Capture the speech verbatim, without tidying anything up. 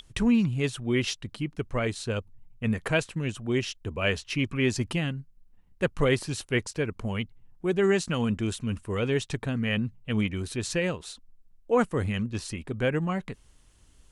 Between his wish to keep the price up and the customer's wish to buy as cheaply as he can, the price is fixed at a point where there is no inducement for others to come in and reduce their sales, or for him to seek a better market.